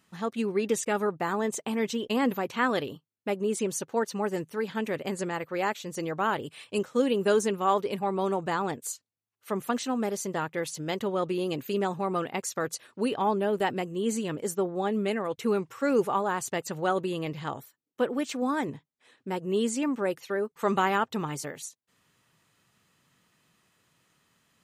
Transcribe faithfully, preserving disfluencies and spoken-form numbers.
will help you rediscover balance, energy, and vitality. Magnesium supports more than three hundred enzymatic reactions in your body, including those involved in hormonal balance. From functional medicine doctors to mental well-being and female hormone experts, we all know that magnesium is the one mineral to improve all aspects of well-being and health. But which one? Magnesium Breakthrough from Bioptimizers.